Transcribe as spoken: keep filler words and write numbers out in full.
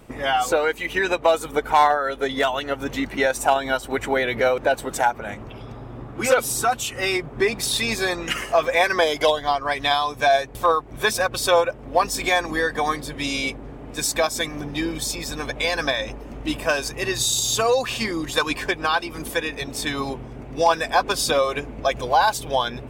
Yeah. So if you hear the buzz of the car or the yelling of the G P S telling us which way to go, that's what's happening. We so, have such a big season of anime going on right now that for this episode, once again, we are going to be discussing the new season of anime because it is so huge that we could not even fit it into one episode like the last one.